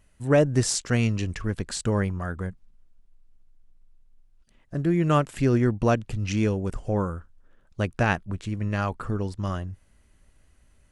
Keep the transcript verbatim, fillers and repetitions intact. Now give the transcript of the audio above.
read this strange and terrific story, Margaret? And do you not feel your blood congeal with horror, like that which even now curdles mine?